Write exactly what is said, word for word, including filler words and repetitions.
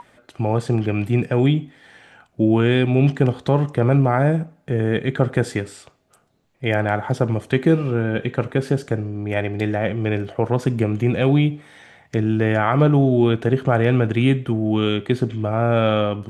مواسم جامدين قوي. وممكن اختار كمان معاه آه، ايكار كاسياس. يعني على حسب ما افتكر آه، ايكار كاسياس كان يعني من الع... من الحراس الجامدين قوي اللي عملوا تاريخ مع ريال مدريد، وكسب معاه